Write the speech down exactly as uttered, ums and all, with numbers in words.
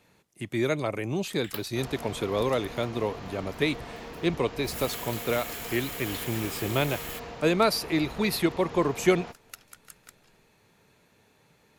y pidieran la renuncia del presidente conservador Alejandro Giammattei en protestas contra él el fin de semana. Además, el juicio por corrupción